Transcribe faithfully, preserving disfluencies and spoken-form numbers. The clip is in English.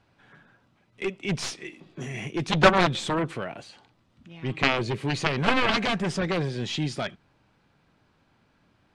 it, it's it's a double-edged sword for us. Yeah. Because if we say, no, no, I got this, I got this, and she's like,